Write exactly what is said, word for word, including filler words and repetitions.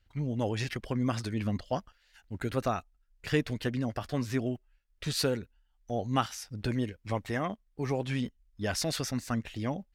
Nous, on enregistre le premier mars deux mille vingt-trois. Donc, toi, tu as créé ton cabinet en partant de zéro, tout seul, en mars deux mille vingt et un. Aujourd'hui, il y a cent soixante-cinq clients.